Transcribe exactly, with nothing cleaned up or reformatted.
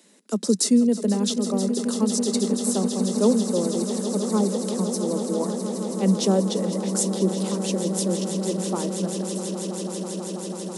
A platoon of the National Guard would constitute itself on its own authority a private council of war, and judge and execute captured insurgents in five minutes.